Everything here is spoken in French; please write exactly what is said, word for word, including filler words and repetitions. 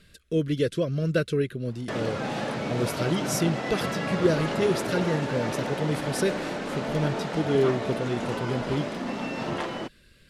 obligatoire, mandatory comme on dit euh, en Australie. C'est une particularité australienne quand même. Ça, quand on est français, il faut prendre un petit peu de... Quand on, est, quand on vient de pays